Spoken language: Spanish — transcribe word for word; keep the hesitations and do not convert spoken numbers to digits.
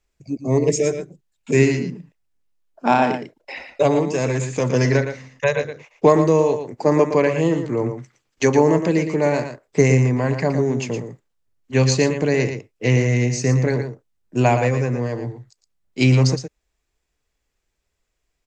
No, esa- sí, ay, da mucha risa esa película. Pero cuando, cuando, por ejemplo, yo veo una película que me marca mucho, yo siempre, eh, siempre la veo de nuevo. Y no sé,